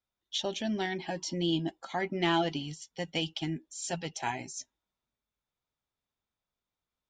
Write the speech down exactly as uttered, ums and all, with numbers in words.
Children learn how to name cardinalities that they can subitize.